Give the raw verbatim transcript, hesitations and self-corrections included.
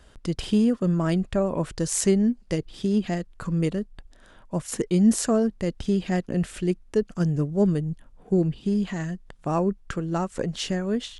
Did he remind her of the sin that he had committed, of the insult that he had inflicted on the woman whom he had vowed to love and cherish?